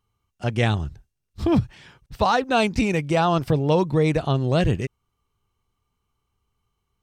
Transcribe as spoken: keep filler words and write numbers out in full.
a gallon. five nineteen a gallon for low-grade unleaded.